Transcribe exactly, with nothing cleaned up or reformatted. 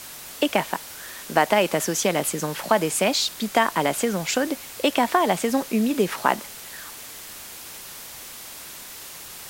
et Kapha. Vata est associé à la saison froide et sèche, Pitta à la saison chaude et Kapha à la saison humide et froide.